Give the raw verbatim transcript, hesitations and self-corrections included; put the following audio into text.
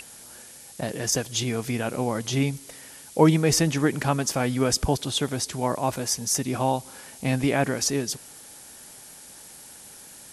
at s f gov dot org. Or you may send your written comments via U S Postal Service to our office in City Hall, and the address is